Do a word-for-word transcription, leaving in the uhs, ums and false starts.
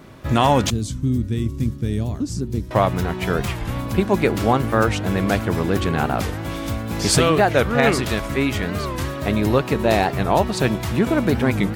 Knowledge is who they think they are. This is a big problem in our church. People get one verse and they make a religion out of it. So, so you got the passage in Ephesians, and you look at that, and all of a sudden you're going to be drinking